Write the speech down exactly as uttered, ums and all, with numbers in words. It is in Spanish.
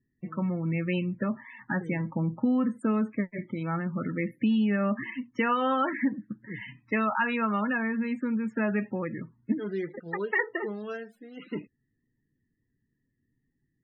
como un evento, hacían concursos, que el que iba mejor vestido. Yo, yo, a mi mamá una vez me hizo un disfraz de pollo. ¿De pollo? ¿Cómo así?